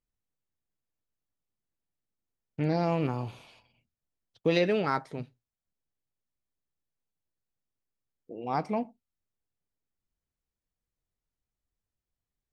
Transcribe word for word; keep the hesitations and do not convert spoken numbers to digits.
Não, não. Escolheria um Athlon. Um Athlon?